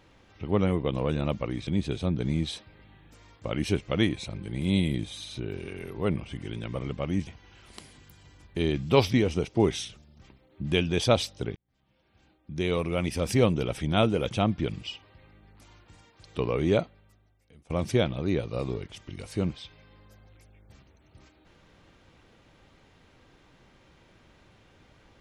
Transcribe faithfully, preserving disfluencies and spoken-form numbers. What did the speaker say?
Recuerden que cuando vayan a París, en Nice, Saint-Denis, París es París, Saint-Denis, eh, bueno, si quieren llamarle París, eh, dos días después del desastre de organización de la final de la Champions, todavía en Francia nadie ha dado explicaciones.